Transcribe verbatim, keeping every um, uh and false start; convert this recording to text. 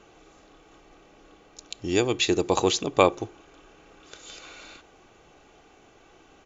я вообще то похож на папу